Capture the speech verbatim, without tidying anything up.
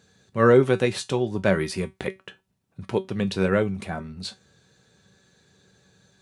Moreover, they stole the berries he had picked, and put them into their own cans.